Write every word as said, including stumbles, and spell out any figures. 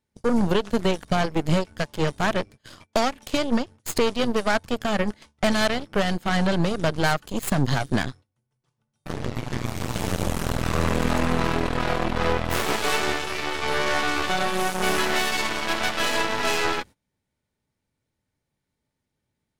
पूर्ण वृद्ध देखभाल विधेयक का किया पारित। और खेल में स्टेडियम विवाद के कारण एनआरएल ग्रैंड फाइनल में बदलाव की संभावना।